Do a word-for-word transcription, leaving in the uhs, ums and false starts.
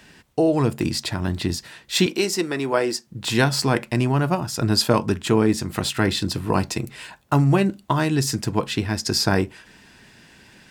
all of these challenges, she is in many ways just like any one of us and has felt the joys and frustrations of writing. And when I listen to what she has to say,